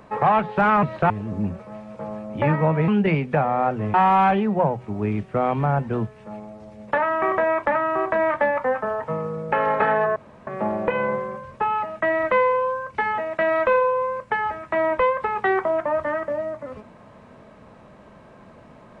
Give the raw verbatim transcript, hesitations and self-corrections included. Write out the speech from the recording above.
Cross outside, you gonna be someday, darling. I walked away from my door.